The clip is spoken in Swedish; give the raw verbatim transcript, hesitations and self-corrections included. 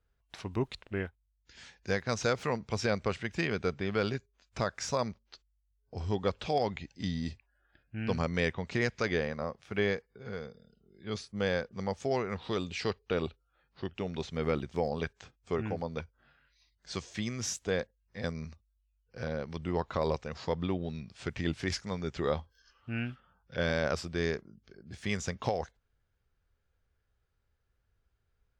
få bukt med. Det jag kan säga från patientperspektivet är att det är väldigt tacksamt att hugga tag i mm. de här mer konkreta grejerna. För det just med när man får en sköldkörtelsjukdom då som är väldigt vanligt förekommande mm. så finns det en eh, vad du har kallat en schablon för tillfrisknande, tror jag. Mm. Eh, alltså det, det finns en karta